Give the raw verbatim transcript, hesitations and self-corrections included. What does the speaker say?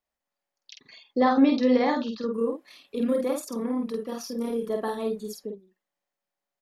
L'armée de l'air du Togo est modeste en nombre de personnel et d'appareils disponibles.